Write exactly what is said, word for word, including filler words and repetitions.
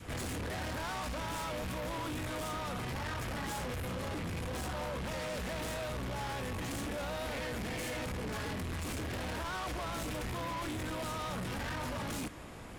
And how powerful you are. Oh, hail, hail, light of Judah. How wonderful you are.